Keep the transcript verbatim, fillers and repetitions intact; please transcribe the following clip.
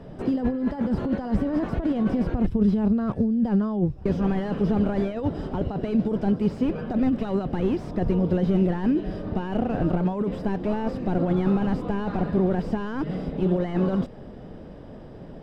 i la voluntat d'escoltar les seves experiències per forjar-ne un de nou. És una manera de posar en relleu el paper importantíssim, també en clau de país, que ha tingut la gent gran per remoure obstacles, per guanyar en benestar, per progressar, i volem doncs,